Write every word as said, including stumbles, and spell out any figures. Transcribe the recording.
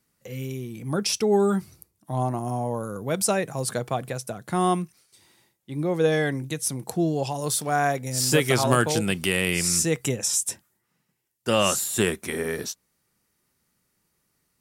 a merch store on our website, hollow sky podcast dot com. You can go over there and get some cool Hollow swag. And sickest merch Cult. in the game. Sickest. The sickest.